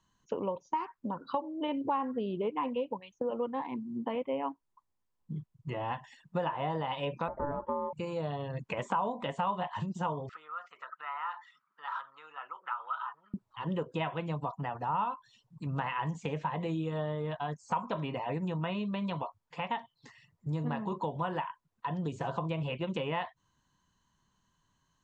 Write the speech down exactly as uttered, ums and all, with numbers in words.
sự lột xác mà không liên quan gì đến anh ấy của ngày xưa luôn đó, em thấy thế không? Dạ, với lại á, là em có cái ờ, kẻ xấu kẻ xấu về ảnh sau bộ phim á, thì thật ra á, là hình như là lúc đầu á ảnh ảnh được giao một cái nhân vật nào đó mà ảnh sẽ phải đi ờ, ờ, sống trong địa đạo giống như mấy mấy nhân vật khác á, nhưng mà cuối Ừ. cùng á là ảnh bị sợ không gian hẹp giống chị á.